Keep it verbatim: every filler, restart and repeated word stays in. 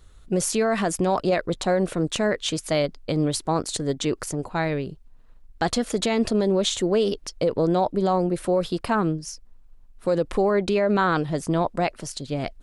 "Monsieur has not yet returned from church," she said, in response to the Duke's inquiry. "But if the gentlemen wish to wait, it will not be long before he comes, for the poor dear man has not breakfasted yet."